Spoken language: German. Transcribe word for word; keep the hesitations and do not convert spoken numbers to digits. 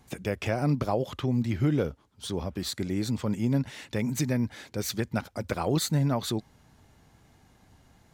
Der Kernbrauchtum, die Hülle, so habe ich es gelesen von Ihnen. Denken Sie denn, das wird nach draußen hin auch so